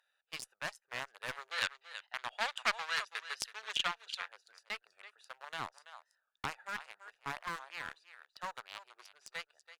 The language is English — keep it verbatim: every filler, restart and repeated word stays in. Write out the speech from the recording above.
He's the best man that ever lived, and the whole trouble is that this foolish officer has mistaken him for someone else. I heard him with my own ears tell the man he was mistaken.